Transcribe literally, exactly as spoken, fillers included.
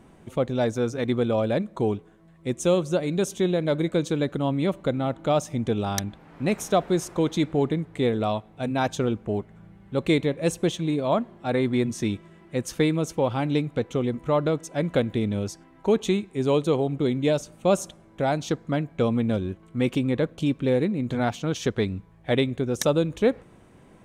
fertilizers, edible oil and coal. It serves the industrial and agricultural economy of Karnataka's hinterland. Next up is Kochi Port in Kerala, a natural port located especially on Arabian Sea. It's famous for handling petroleum products and containers. Kochi is also home to India's first transshipment terminal, making it a key player in international shipping. Heading to the southern tip,